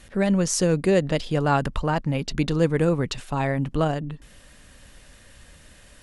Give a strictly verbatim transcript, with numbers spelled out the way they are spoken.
Heren was so good that he allowed the Palatinate to be delivered over to fire and blood.